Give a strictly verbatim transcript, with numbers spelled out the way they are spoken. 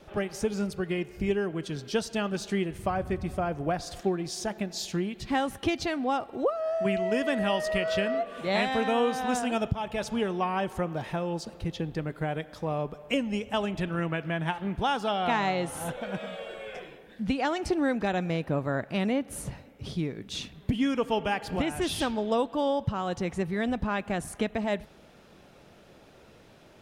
Citizens Brigade Theater, which is just down the street at five fifty-five West forty-second Street. Hell's Kitchen, what? What? We live in Hell's Kitchen. Yeah. And for those listening on the podcast, we are live from the Hell's Kitchen Democratic Club in the Ellington Room at Manhattan Plaza. Guys, the Ellington Room got a makeover, and it's huge. Beautiful backsplash. This is some local politics. If you're in the podcast, skip ahead.